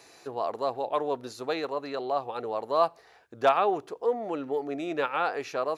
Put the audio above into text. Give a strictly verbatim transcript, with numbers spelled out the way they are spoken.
وأرضاه وعروة بن الزبير رضي الله عنه وأرضاه: دعوت أم المؤمنين عائشة